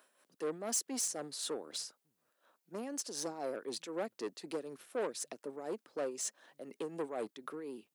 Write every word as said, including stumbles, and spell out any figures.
There must be some source. Man's desire is directed to getting force at the right place and in the right degree.